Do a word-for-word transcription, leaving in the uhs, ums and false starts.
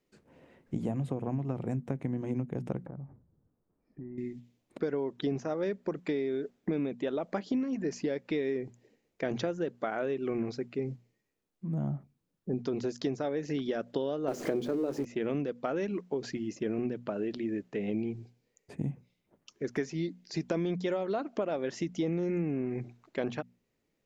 Y ya nos ahorramos la renta, que me imagino que va a estar caro. Sí, pero quién sabe, porque me metí a la página y decía que canchas de pádel o no sé qué. No. Entonces, quién sabe si ya todas las canchas las hicieron de pádel o si hicieron de pádel y de tenis. Sí. Es que sí, sí también quiero hablar para ver si tienen cancha